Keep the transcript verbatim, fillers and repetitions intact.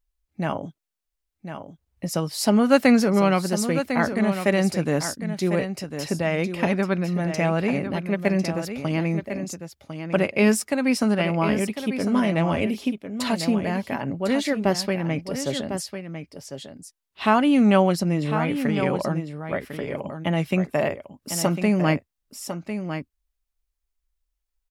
No, no. And so some of the things that we're going over this week aren't going to fit into this do it today kind of a mentality. It's not going to fit into this planning thing. But it is going to be something I want you to keep in mind. I want you to keep touching back on. What is your best way to make decisions? How do you know when something's right for you or right for you? And I think that something like something like